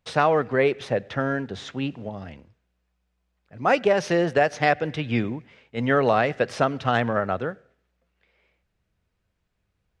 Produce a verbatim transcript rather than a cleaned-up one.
Sour grapes had turned to sweet wine. And my guess is that's happened to you in your life at some time or another.